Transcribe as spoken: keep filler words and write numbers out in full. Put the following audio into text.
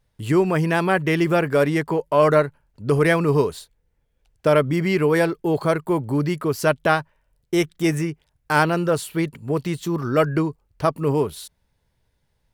यो महिनामा डेलिभर गरिएको अर्डर दोहोऱ्याउनुहोस् तर बिबी रोयल ओखरको गुदीको सट्टा एक केजी आनन्द स्विट मोतीचुर लड्डू थप्नुहोस्।